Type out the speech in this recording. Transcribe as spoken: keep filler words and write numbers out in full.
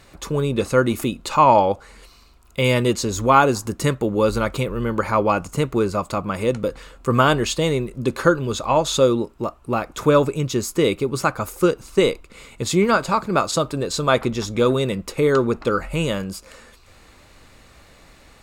twenty to thirty feet tall, and it's as wide as the temple was, and I can't remember how wide the temple is off the top of my head, but from my understanding, the curtain was also like twelve inches thick. It was like a foot thick. And so you're not talking about something that somebody could just go in and tear with their hands.